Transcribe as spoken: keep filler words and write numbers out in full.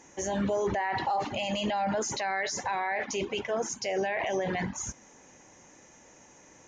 resemble that of any normal stars are typical stellar elements.